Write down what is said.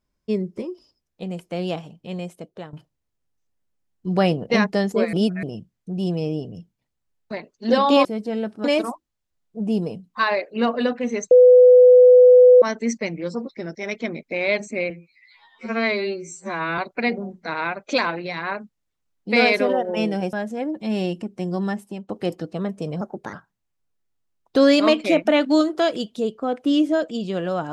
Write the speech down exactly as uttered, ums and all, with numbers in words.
Gente. en este viaje, en este plan. Bueno, De entonces acuerdo. dime, dime, dime. Bueno, Tú lo tienes, yo lo pones, otro, dime. a ver, lo, lo que sí es más dispendioso porque uno tiene que meterse, revisar, preguntar, clavear, No, eso es lo de pero, menos, eso hacer eh, que tengo más tiempo que tú que me tienes ocupada. Tú dime qué ok. pregunto y qué cotizo y yo lo hago.